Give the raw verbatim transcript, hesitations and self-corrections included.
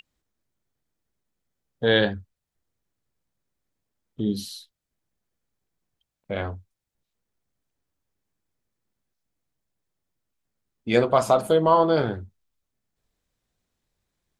É, isso. É. E ano passado foi mal, né?